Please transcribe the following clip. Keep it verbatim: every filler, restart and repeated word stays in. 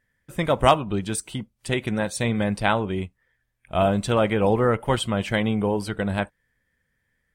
I think I'll probably just keep taking that same mentality uh, until I get older. Of course, my training goals are going to have